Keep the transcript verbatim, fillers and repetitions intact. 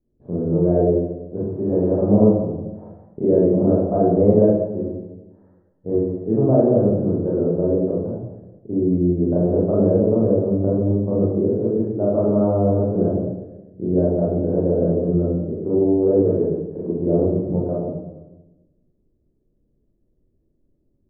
son lugares pues, hermosos, y hay unas palmeras, es, es, es un valle, perdón, Valle Cauca, y también las palmeras de Toledo son también muy conocidas, creo que es la palma nacional, y las cajitas allá también en la arquitectura, y pues se cultiva muchísimo café.